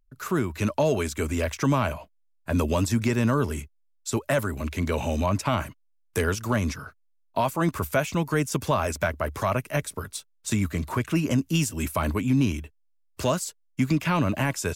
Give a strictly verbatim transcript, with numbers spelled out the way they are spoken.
crew can always go the extra mile, and the ones who get in early so everyone can go home on time. There's Grainger, offering professional-grade supplies backed by product experts so you can quickly and easily find what you need. Plus, you can count on access